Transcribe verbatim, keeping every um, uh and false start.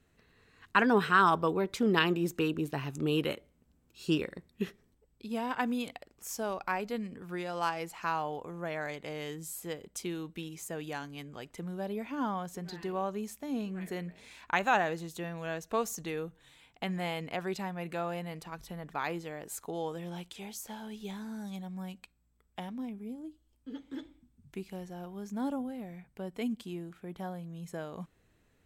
I don't know how, but we're two nineties babies that have made it here. Yeah, I mean, so I didn't realize how rare it is to be so young and like to move out of your house and right. to do all these things. Right, and right. I thought I was just doing what I was supposed to do. And then every time I'd go in and talk to an advisor at school, they're like, "You're so young." And I'm like, "Am I really?" Because I was not aware, but thank you for telling me so.